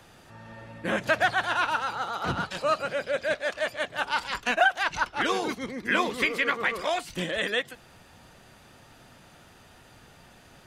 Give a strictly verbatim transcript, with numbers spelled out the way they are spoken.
Lou, Lou, sind Sie noch bei Trost?